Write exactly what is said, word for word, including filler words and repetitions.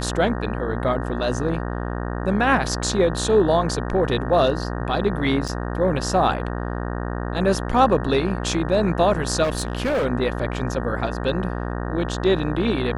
strengthened her regard for Leslie. The mask she had so long supported was, by degrees, thrown aside, and as probably she then thought herself secure in the affections of her husband, which did indeed